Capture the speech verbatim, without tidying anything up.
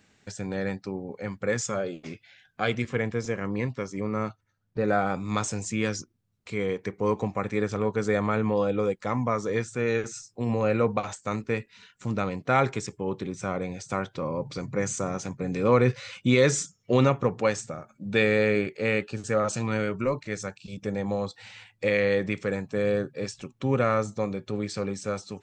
tener en tu empresa y hay diferentes herramientas y una de las más sencillas que te puedo compartir es algo que se llama el modelo de Canvas. Este es un modelo bastante fundamental que se puede utilizar en startups, empresas, emprendedores y es una propuesta de, eh, que se basa en nueve bloques. Aquí tenemos eh, diferentes estructuras donde tú visualizas tu